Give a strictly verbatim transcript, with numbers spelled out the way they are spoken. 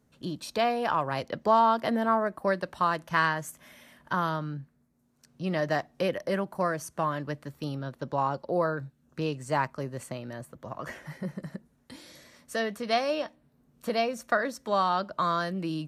Each day I'll write the blog and then I'll record the podcast. Um, you know, that it, it'll correspond with the theme of the blog or be exactly the same as the blog. So today, today's first blog on the